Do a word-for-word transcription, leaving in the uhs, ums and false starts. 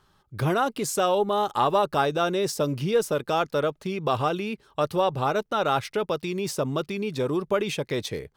ઘણા કિસ્સાઓમાં, આવા કાયદાને સંઘીય સરકાર તરફથી બહાલી અથવા ભારતના રાષ્ટ્રપતિની સંમતિની જરૂર પડી શકે છે.